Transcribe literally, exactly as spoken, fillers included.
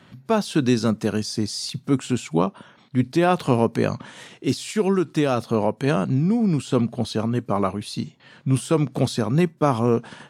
pas se désintéresser, si peu que ce soit, du théâtre européen. Et sur le théâtre européen, nous, nous sommes concernés par la Russie. Nous sommes concernés par euh,